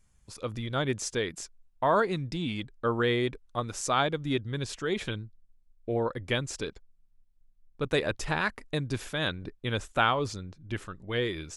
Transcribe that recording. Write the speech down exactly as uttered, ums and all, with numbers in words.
of the United States are indeed arrayed on the side of the administration or against it, but they attack and defend in a thousand different ways.